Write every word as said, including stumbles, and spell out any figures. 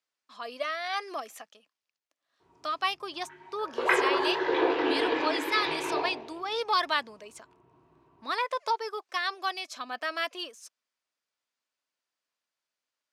हैरान भइसके। तपाईको यस्तो घिस्राइले मेरो पैसा अनि समय दुवै बर्बाद हुँदैछ। मलाई त तपाईको काम गर्ने क्षमतामाथि